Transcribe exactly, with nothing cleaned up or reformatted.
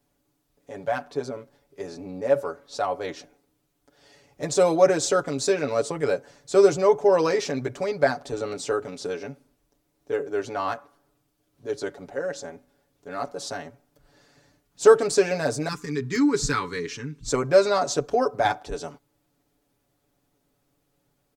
And baptism is never salvation. And so what is circumcision? Let's look at that. So there's no correlation between baptism and circumcision. There, there's not. There's a comparison. They're not the same. Circumcision has nothing to do with salvation, so it does not support baptism.